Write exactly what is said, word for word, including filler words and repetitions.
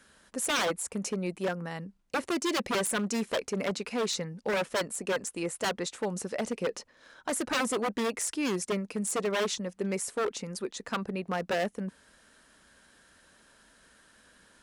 Besides, continued the young man, if there did appear some defect in education, or offence against the established forms of etiquette, I suppose it would be excused in consideration of the misfortunes which accompanied my birth and